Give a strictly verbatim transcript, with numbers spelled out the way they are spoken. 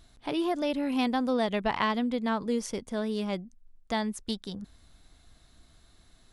Hetty had laid her hand on the letter, but Adam did not loose it till he had done speaking.